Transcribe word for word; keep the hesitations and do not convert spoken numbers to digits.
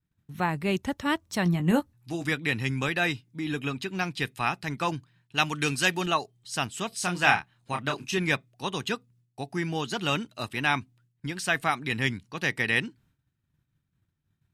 và gây thất thoát cho nhà nước. Vụ việc điển hình mới đây bị lực lượng chức năng triệt phá thành công là một đường dây buôn lậu, sản xuất xăng giả, hoạt động chuyên nghiệp, có tổ chức, có quy mô rất lớn ở phía Nam. Những sai phạm điển hình có thể kể đến: